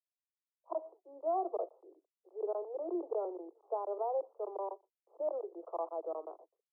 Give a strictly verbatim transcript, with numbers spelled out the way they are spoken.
پس بیدار باشید، زیرا نمی‌دانید سرور شما چه روزی خواهد آمد.